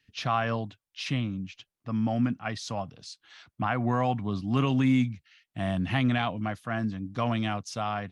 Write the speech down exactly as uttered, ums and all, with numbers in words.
child changed the moment I saw this. My world was Little League and hanging out with my friends and going outside.